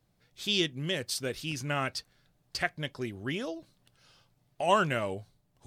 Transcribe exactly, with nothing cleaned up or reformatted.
he admits that he's not technically real. Arno,